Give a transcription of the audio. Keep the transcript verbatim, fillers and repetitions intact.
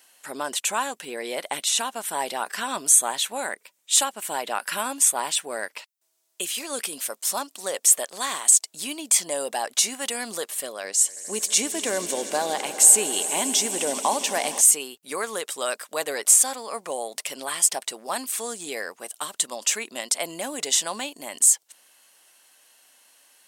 per month trial period at shopify.com slash work. Shopify.com slash work. If you're looking for plump lips that last, you need to know about Juvederm lip fillers. With Juvederm Volbella X C and Juvederm Ultra X C, your lip look, whether it's subtle or bold, can last up to one full year with optimal treatment and no additional maintenance.